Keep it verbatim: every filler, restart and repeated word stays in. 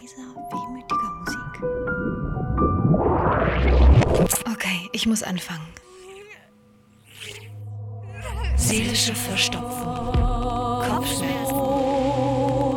Wehmütige Musik. Okay, ich muss anfangen. Seelische Verstopfung, Kopfschmerzen,